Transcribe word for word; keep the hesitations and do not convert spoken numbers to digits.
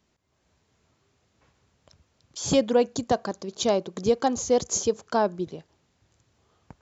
все дураки так отвечают где концерт севкабеле